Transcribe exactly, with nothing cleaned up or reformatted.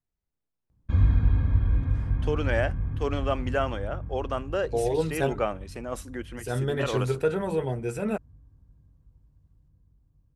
Torino'ya, Torino'dan Milano'ya, oradan da Oğlum İsviçre'ye, sen Lugano'ya. Seni asıl götürmek sen istediğim beni yer orası. çıldırtacaksın o zaman desene.